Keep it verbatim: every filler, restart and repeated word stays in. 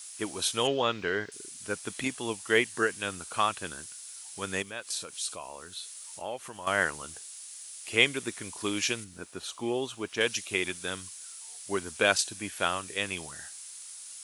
It was no wonder that the people of Great Britain and the continent, when they met such scholars, all from Ireland, came to the conclusion that the schools which educated them were the best to be found anywhere.